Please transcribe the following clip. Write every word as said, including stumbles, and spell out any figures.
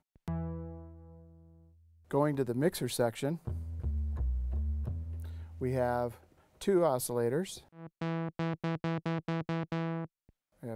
Going to the mixer section, we have two oscillators. We have